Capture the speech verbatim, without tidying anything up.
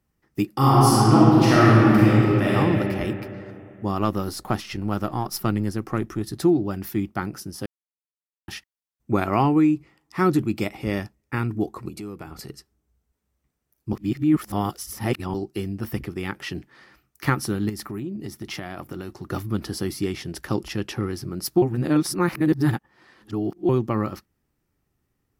The arts are not the cherry cake, they are the cake, while others question whether arts funding is appropriate at all when food banks and so on. Where are we? How did we get here? And what can we do about it? Your thoughts in the thick of the action. Councillor Liz Green is the chair of the Local Government Association's Culture, Tourism and Sport in the Oilborough of